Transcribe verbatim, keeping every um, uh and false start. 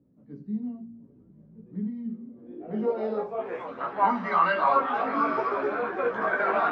Christina, Willi, Michael.